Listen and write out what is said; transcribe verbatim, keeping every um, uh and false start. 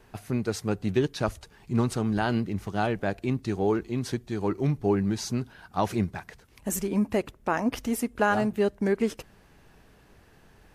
dass wir die Wirtschaft in unserem Land, in Vorarlberg, in Tirol, in Südtirol umpolen müssen auf Impact. Also die Impact Bank, die Sie planen, ja. wird möglich